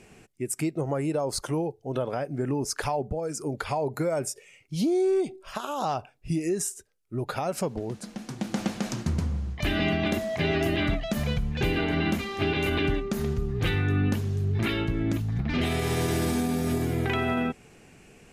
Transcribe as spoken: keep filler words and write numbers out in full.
Jetzt geht nochmal jeder aufs Klo und dann reiten wir los. Cowboys und Cowgirls. Jeha! Hier ist Lokalverbot.